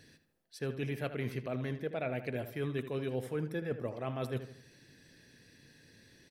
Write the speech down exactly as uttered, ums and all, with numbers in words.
Se utiliza principalmente para la creación de código fuente de programas de